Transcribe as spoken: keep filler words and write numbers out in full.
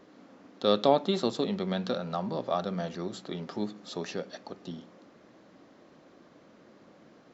the authorities also implemented a number of other measures to improve social equity